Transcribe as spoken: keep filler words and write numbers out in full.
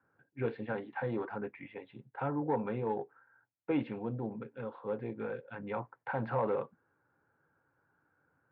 热成像仪，它也有它的局限性。它如果没有背景温度没呃和这个呃你要探照的